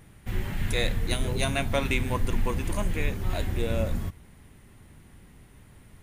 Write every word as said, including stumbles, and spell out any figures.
kayak yang yang nempel di motherboard itu kan kayak ada